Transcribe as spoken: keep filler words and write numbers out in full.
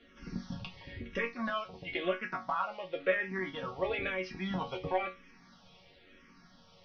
Taking note, you can look at the bottom of the bed here. You get a really nice view of the crust.